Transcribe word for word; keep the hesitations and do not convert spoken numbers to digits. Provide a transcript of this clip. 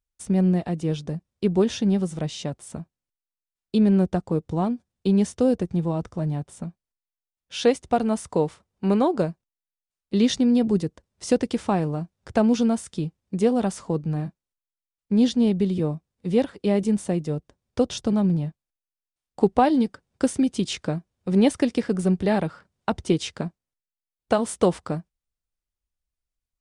сменной одежды и больше не возвращаться. Именно такой план, и не стоит от него отклоняться. Шесть пар носков. Много? Лишним не будет, все-таки файла, к тому же носки, дело расходное. Нижнее белье, верх и один сойдет, тот, что на мне. Купальник, косметичка, в нескольких экземплярах, аптечка. Толстовка.